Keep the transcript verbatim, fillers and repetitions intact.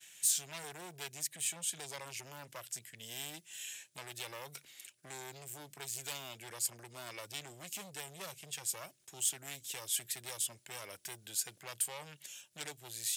serons heureux des discussions sur les arrangements particuliers dans le dialogue. Le nouveau président du Rassemblement l'a dit le week-end dernier à Kinshasa, pour celui qui a succédé à son père à la tête de cette plateforme de l'opposition.